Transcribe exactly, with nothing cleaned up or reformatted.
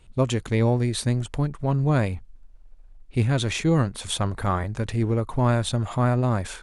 Logically, all these things point one way. He has assurance of some kind that he will acquire some higher life.